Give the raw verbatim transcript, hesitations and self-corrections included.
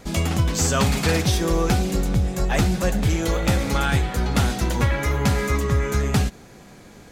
Dòng đời trôi, anh vẫn yêu em mãi.